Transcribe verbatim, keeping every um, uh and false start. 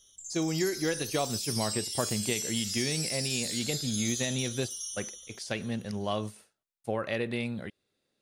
So when you're you're at the job in the supermarket, it's part-time gig. Are you doing any? Are you getting to use any of this like excitement and love for editing? Are you